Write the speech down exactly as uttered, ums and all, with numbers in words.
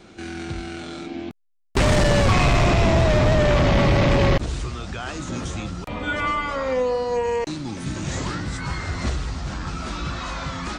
From the guys who've seen movies.